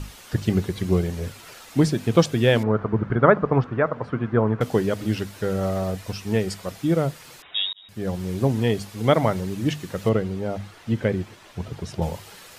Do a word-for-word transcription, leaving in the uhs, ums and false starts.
такими категориями мыслить. Не то, что я ему это буду передавать, потому что я-то, по сути дела, не такой. Я ближе к... Потому что у меня есть квартира, и у меня, ну, у меня есть нормальные недвижки, которые меня якорит, вот это слово.